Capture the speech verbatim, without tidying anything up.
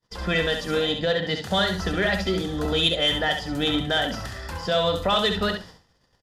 It's pretty much really good at this point, so we're actually in the lead, and that's really nice. So we'll probably put